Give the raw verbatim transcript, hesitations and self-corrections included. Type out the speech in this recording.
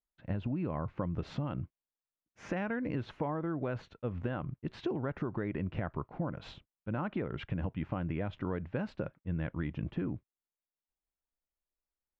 as we are from the sun. Saturn is farther west of them. It's still retrograde in Capricornus. Binoculars can help you find the asteroid Vesta in that region too.